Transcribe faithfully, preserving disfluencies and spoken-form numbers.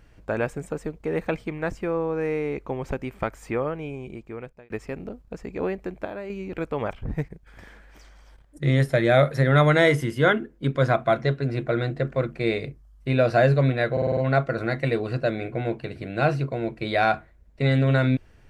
Está la sensación que deja el gimnasio de como satisfacción y, y que uno está creciendo, así que voy a intentar ahí retomar. Sí, estaría, sería una buena decisión y pues aparte principalmente porque si lo sabes combinar con una persona que le guste también como que el gimnasio, como que ya teniendo una